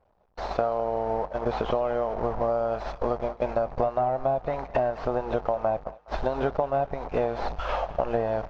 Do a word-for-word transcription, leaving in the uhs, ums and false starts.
So in this tutorial we was looking in the planar mapping and cylindrical mapping. Cylindrical mapping is only